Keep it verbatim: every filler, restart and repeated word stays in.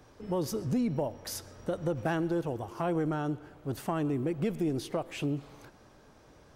was the box that the bandit or the highwayman would finally give the instruction